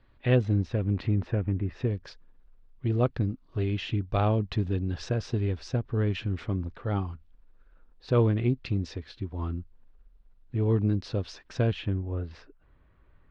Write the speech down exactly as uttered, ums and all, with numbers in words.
as in seventeen seventy-six. Reluctantly she bowed to the necessity of separation from the crown. So in eighteen sixty-one, the ordinance of succession was